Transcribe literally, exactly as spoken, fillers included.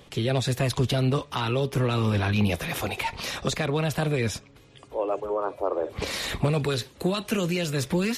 que ya nos está escuchando al otro lado de la línea telefónica. Óscar, buenas tardes. Hola, muy buenas tardes. Bueno, pues cuatro días después